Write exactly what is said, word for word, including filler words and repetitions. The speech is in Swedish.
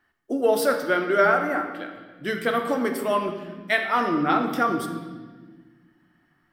Oavsett vem du är egentligen. Du kan ha kommit från en annan kampsport.